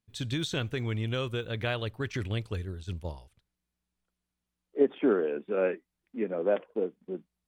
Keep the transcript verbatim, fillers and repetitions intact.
to do something when you know that a guy like Richard Linklater is involved. It sure is. Uh, you know, that's the, the